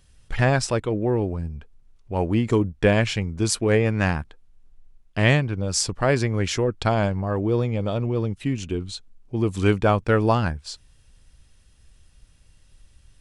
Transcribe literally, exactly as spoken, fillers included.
pass like a whirlwind, while we go dashing this way and that. And in a surprisingly short time, our willing and unwilling fugitives will have lived out their lives.